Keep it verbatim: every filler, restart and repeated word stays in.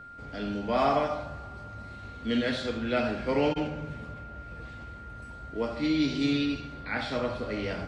المبارك من أشهر الله الحرم، وفيه عشرة أيام.